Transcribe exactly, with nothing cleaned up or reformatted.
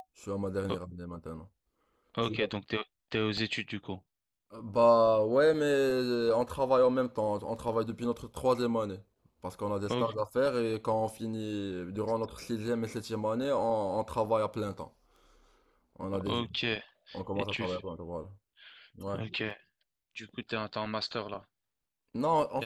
Je suis en ma O- dernière année maintenant. C'est Ok, donc t'es, t'es aux études du coup. Bah ouais, mais euh, on travaille en même temps. On travaille depuis notre troisième année. Parce qu'on a des Ok, stages à faire et quand on finit, durant notre sixième et septième année, on, on travaille à plein temps. On a des, ok. on Et commence à tu travailler à fais... plein temps, voilà. Ouais. Ok. Du coup, t'es en, t'es en master là. Non, en